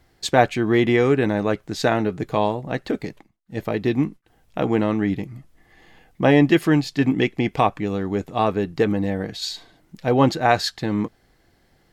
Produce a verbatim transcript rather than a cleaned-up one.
Dispatcher radioed, and I liked the sound of the call. I took it. If I didn't, I went on reading. My indifference didn't make me popular with Ovid de Maneris. I once asked him,